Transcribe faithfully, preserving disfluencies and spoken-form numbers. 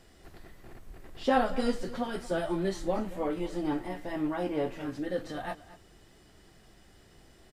Shout out goes to Clydeside on this one for using an F M radio transmitter to